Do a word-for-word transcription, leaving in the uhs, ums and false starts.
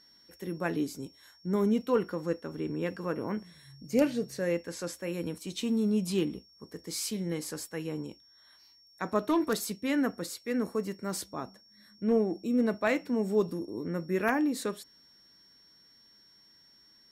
некоторые болезни. Но не только в это время. Я говорю, он держится, это состояние, в течение недели. Вот это сильное состояние. А потом постепенно, постепенно уходит на спад. Ну, именно поэтому воду набирали, собственно.